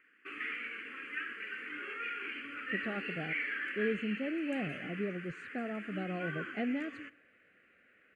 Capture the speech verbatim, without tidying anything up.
to talk about. There isn't any way I'll be able to spout off about all of it. And that's